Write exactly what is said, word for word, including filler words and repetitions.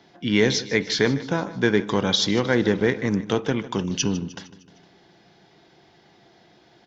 i és exempta de decoració gairebé en tot el conjunt.